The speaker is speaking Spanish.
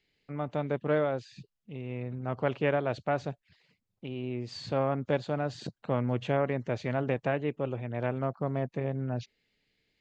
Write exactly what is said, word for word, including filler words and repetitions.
un montón de pruebas y no cualquiera las pasa. Y son personas con mucha orientación al detalle y por lo general no cometen as-